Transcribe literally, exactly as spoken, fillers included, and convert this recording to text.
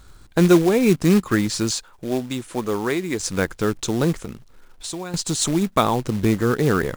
And the way it increases will be for the radius vector to lengthen, so as to sweep out a bigger area.